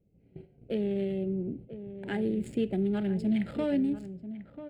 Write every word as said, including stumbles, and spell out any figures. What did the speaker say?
Eh, hay sí también organizaciones de jóvenes